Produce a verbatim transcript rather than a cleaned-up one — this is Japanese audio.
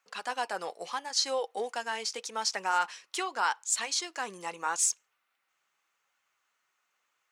方々のお話をお伺いしてきましたが、今日が最終回になります。